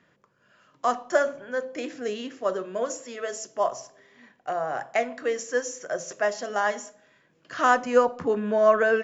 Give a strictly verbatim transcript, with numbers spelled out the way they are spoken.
Alternatively, for the most serious sports, uh, N Q U A S S uh, specialized cardiopulmonary